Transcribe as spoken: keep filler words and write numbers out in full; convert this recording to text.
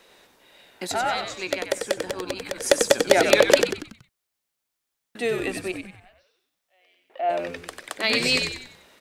It eventually gets through the whole ecosystem. Yeah. So you're do is we um now you need